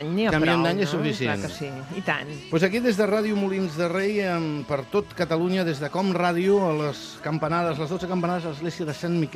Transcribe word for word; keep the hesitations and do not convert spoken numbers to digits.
Canviant d'any és suficient. Clar que sí, i tant. Doncs aquí des de Ràdio Molins de Rei, per tot Catalunya, des de Com Ràdio, a les campanades, les dotze campanades a l'església de Sant Miquel,